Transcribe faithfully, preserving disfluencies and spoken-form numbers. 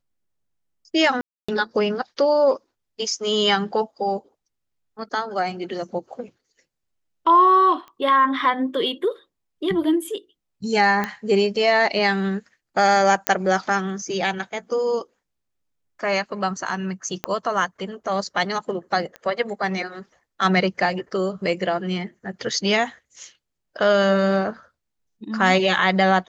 Sih yang aku inget tuh Disney yang Coco. Mau tahu gak yang judulnya Coco? Oh, yang hantu itu? Ya bukan sih? Iya, jadi dia yang eh, latar belakang si anaknya tuh kayak kebangsaan Meksiko atau Latin atau Spanyol aku lupa gitu. Pokoknya bukan yang Amerika gitu backgroundnya. Nah terus dia eh Hmm. kayak ada latar